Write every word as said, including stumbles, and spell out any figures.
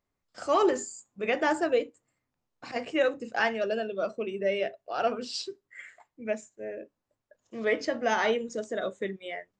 خالص بجد، عارفه بقيت حاجات كتير قوي بتفقعني، ولا انا اللي بقى خلقي ضيق معرفش. بس ما بقيتش ابلع اي مسلسل او فيلم يعني.